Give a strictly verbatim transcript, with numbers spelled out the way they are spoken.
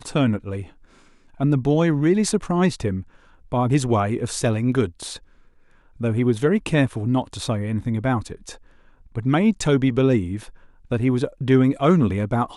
alternately, and the boy really surprised him by his way of selling goods, though he was very careful not to say anything about it, but made Toby believe that he was doing only about